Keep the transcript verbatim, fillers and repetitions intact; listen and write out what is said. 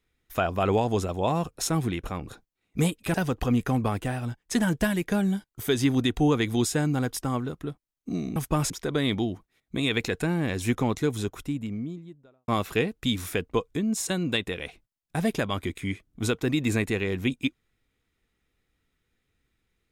Faire valoir vos avoirs sans vous les prendre. Mais quant à votre premier compte bancaire, tu sais, dans le temps à l'école, là, vous faisiez vos dépôts avec vos scènes dans la petite enveloppe. Là. Mmh, vous pensez que c'était bien beau. Mais avec le temps, ce vieux compte-là vous a coûté des milliers de dollars en frais, puis vous ne faites pas une scène d'intérêt. Avec la Banque Q, vous obtenez des intérêts élevés et